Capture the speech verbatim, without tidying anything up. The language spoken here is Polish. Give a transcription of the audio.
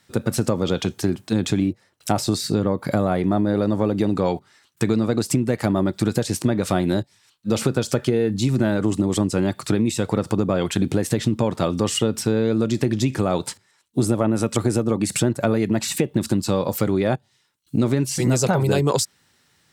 te pecetowe rzeczy, czyli Asus R O G Ally, mamy Lenovo Legion Go, tego nowego Steam Decka mamy, który też jest mega fajny. Doszły też takie dziwne różne urządzenia, które mi się akurat podobają, czyli PlayStation Portal, doszedł Logitech G Cloud, uznawany za trochę za drogi sprzęt, ale jednak świetny w tym, co oferuje. No więc I nie naprawdę... zapominajmy o